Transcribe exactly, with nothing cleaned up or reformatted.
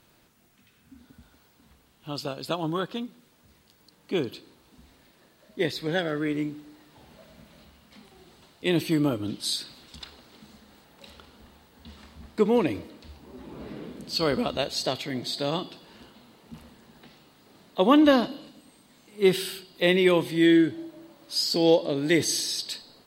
How's that? Is that one working? Good. Yes, we'll have our reading in a few moments. Good morning. Sorry about that stuttering start. I wonder if any of you saw a list